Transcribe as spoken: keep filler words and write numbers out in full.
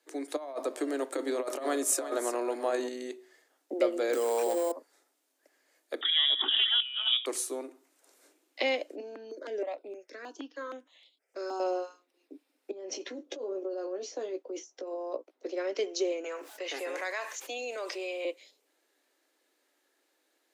puntata, più o meno ho capito la trama iniziale, ma non l'ho mai davvero... È Doctor Stone? E, mh, allora, in pratica, uh, innanzitutto come protagonista c'è questo praticamente genio, perché è un ragazzino che